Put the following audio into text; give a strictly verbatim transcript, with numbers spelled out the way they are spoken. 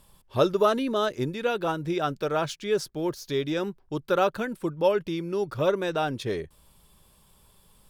હલ્દવાનીમાં ઇન્દિરા ગાંધી આંતરરાષ્ટ્રીય sports stadium Uttarakhand football ટીમનું ઘર મેદાન છે.